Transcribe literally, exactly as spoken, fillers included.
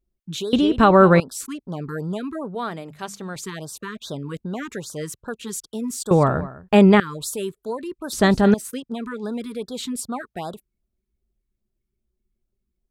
J D Power ranks Sleep Number number one in customer satisfaction with mattresses purchased in-store. And now, save forty percent on the Sleep Number limited edition smart bed